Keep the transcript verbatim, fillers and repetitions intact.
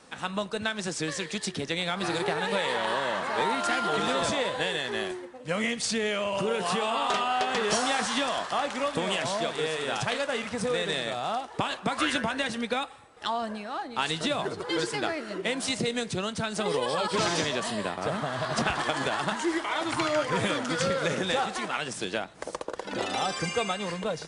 한 번 끝나면서 슬슬 규칙 개정해가면서 그렇게 하는 거예요. 왜 잘 모르세요? 김대웅 씨. 네네네. 명 엠씨예요. 그렇죠. 아, 예. 동의하시죠? 아, 그럼요. 동의하시죠. 예, 그렇습니다. 예. 자기가 다 이렇게 세워야 네네. 됩니다. 바, 박진희 씨는 반대하십니까? 아니요, 아니죠. 아니죠? 그렇습니다. 엠씨 세 명 전원 찬성으로 결정해졌습니다. 자, 자, 갑니다. 규칙이 많아졌어요. 네, 규칙, 네네. 규칙이 많아졌어요. 자. 자, 금값 많이 오른 거 아시죠?